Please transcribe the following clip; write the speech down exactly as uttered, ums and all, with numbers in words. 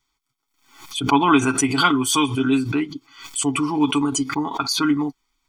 Cependant les intégrales au sens de Lebesgue sont toujours automatiquement absolument.